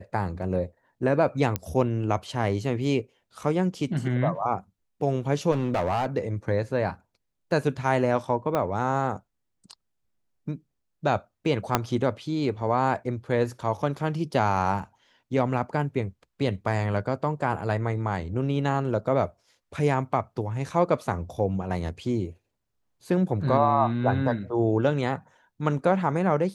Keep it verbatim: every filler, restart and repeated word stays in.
ต่างกันเลยแล้วแบบอย่างคนรับใช้ใช่ไหมพี่เขายังคิดอือหือที่แบบว่าปลงพระชนม์แบบว่า The Empress เลยอะแต่สุดท้ายแล้วเขาก็แบบว่าแบบเปลี่ยนความคิดแบบพี่เพราะว่า Empress เขาค่อนข้างที่จะยอมรับการเปลี่ยนเปลี่ยนแปลงแล้วก็ต้องการอะไรใหม่ๆนู่นนี่นั่นแล้วก็แบบพยายามปรับตัวให้เข้ากับสังคมอะไรเงี้ยพี่ซึ่งผมอืก็หลังจากดูมเรื่องเนี้ย มันก็ทำให้เราได้